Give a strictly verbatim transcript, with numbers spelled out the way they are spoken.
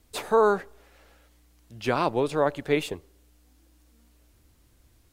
Her job, what was her occupation?